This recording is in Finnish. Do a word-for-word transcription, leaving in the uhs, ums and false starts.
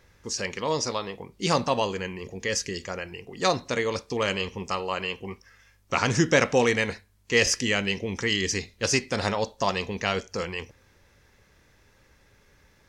henkilö on sellainen niin kuin, ihan tavallinen niin kuin keski-ikäinen niin kuin jantteri, jolle tulee niin kuin, tällainen niin kuin, vähän hyperbolinen keski-iän niin kuin kriisi, ja sitten hän ottaa niin kuin, käyttöön niin kuin,